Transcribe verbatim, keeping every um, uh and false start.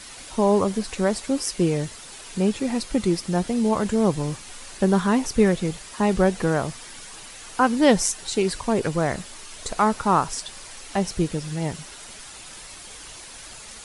whole of this terrestrial sphere, nature has produced nothing more adorable than the high-spirited, high-bred girl. Of this she is quite aware. To our cost, I speak as a man.